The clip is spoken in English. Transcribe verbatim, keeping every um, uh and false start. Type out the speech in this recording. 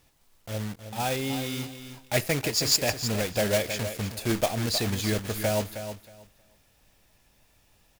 Um, I I think it's a step in the right direction from two, but I'm the same as you. I preferred